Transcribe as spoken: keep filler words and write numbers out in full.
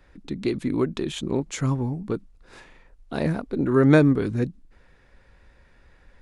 to give you additional trouble, but I happened to remember that